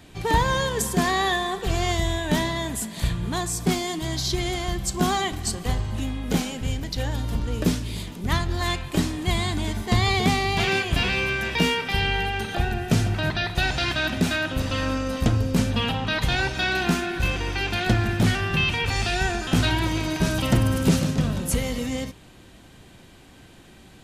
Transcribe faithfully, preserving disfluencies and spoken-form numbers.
Perseverance must finish its work so that you may be mature and complete, not lacking anything. Consider it